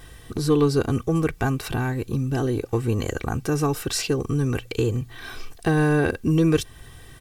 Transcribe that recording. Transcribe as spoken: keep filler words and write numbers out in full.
zullen ze een onderpand vragen in België of in Nederland. Dat is al verschil nummer één. Uh, nummer